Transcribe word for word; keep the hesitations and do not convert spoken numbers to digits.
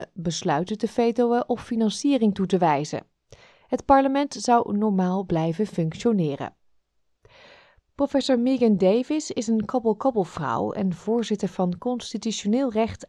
besluiten te vetoen of financiering toe te wijzen. Het parlement zou normaal blijven functioneren. Professor Megan Davis is een kabbel-kabbelvrouw en voorzitter van constitutioneel recht